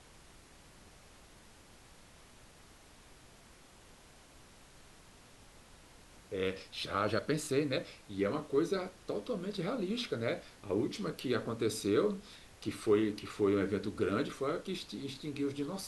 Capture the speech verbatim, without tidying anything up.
É, já, já pensei, né? E é uma coisa totalmente realística, né? A última que aconteceu, que foi, que foi um evento grande, foi a que exti- extinguiu os dinossauros.